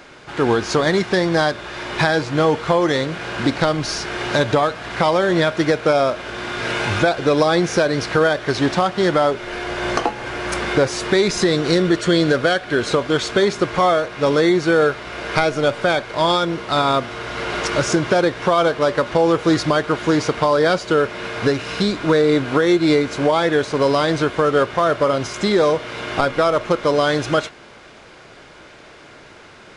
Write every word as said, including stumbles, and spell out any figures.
afterwards. So anything that has no coating becomes a dark color, and you have to get the the line settings correct, because you're talking about the spacing in between the vectors. So if they're spaced apart, the laser has an effect on uh, a synthetic product like a polar fleece, microfleece, a polyester. The heat wave radiates wider, so the lines are further apart. But on steel, I've got to put the lines much